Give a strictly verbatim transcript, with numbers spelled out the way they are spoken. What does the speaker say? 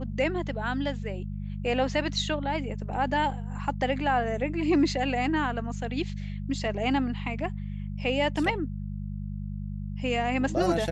قدام هتبقى عاملة ازاي. هي لو سابت الشغل عادي هتبقى قاعدة حاطة رجل على رجل، هي مش قلقانة على مصاريف، مش قلقانة من حاجة، هي صح. تمام، هي هي والله انا مسنودة.